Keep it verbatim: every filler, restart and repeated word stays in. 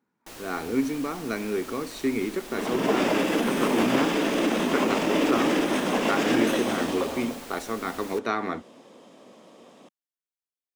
Là Lương Xứng Bá là người có suy nghĩ rất là sâu xa, rất là đúng đắn, rất là thấu đáo. Tại người trên hàng vừa khi tại sao nàng không hỏi ta mà